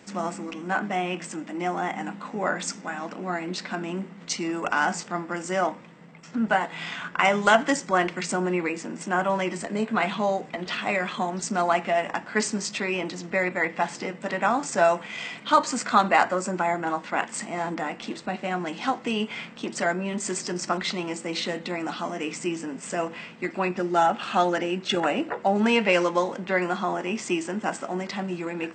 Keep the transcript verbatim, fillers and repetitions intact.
as well as a little nutmeg, some vanilla, and of course wild orange coming to us from Brazil. But I love this blend for so many reasons. Not only does it make my whole entire home smell like a, a Christmas tree and just very, very festive, but it also helps us combat those environmental threats and uh, keeps my family healthy, keeps our immune systems functioning as they should during the holiday season. So you're going to love Holiday Joy, only available during the holiday season. That's the only time of year we make